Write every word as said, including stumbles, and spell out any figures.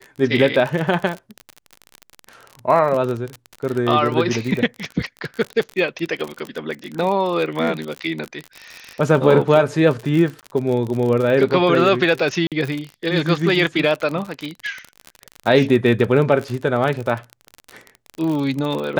De sí. pirata. Ahora lo vas a hacer. Corte, Ahora corte voy piratita. De piratita como Capitán Blackjack. No, hermano, imagínate. Vas a poder no, jugar Sea of Thieves como, como verdadero. Como verdadero pirata, sí, así. El, el sí, cosplayer sí, sí. pirata, ¿no? Aquí. Ahí te, te, te pone un parchecito nada más y ya está. Uy, no, hermano.